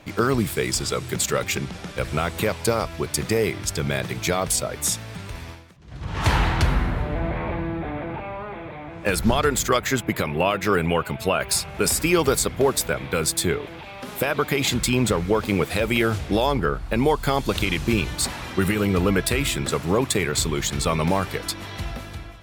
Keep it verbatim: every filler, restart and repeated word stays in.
The early phases of construction have not kept up with today's demanding job sites. As modern structures become larger and more complex, the steel that supports them does too. Fabrication teams are working with heavier, longer, and more complicated beams, revealing the limitations of rotator solutions on the market.